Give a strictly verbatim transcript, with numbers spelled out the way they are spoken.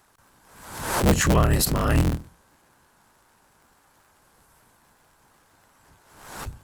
Which one is mine?